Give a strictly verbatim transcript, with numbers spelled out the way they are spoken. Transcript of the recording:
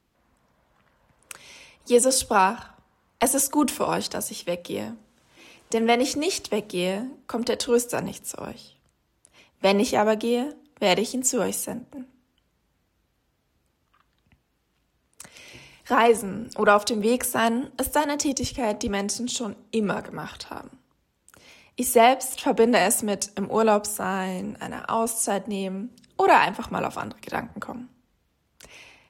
Jesus sprach: Es ist gut für euch, dass ich weggehe. Denn wenn ich nicht weggehe, kommt der Tröster nicht zu euch. Wenn ich aber gehe, werde ich ihn zu euch senden. Reisen oder auf dem Weg sein ist eine Tätigkeit, die Menschen schon immer gemacht haben. Ich selbst verbinde es mit im Urlaub sein, eine Auszeit nehmen oder einfach mal auf andere Gedanken kommen.